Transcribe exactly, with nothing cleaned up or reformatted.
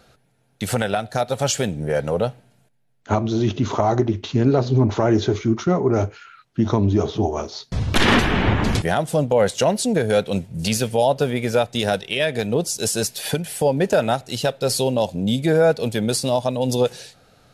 die von der Landkarte verschwinden werden, oder? Haben Sie sich die Frage diktieren lassen von Fridays for Future oder wie kommen Sie auf sowas? Wir haben von Boris Johnson gehört und diese Worte, wie gesagt, die hat er genutzt. Es ist fünf vor Mitternacht. Ich habe das so noch nie gehört und wir müssen auch an unsere